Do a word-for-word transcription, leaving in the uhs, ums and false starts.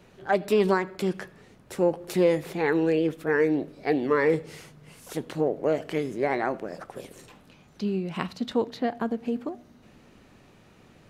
I do like to talk to family, friends and my support workers that I work with. Do you have to talk to other people?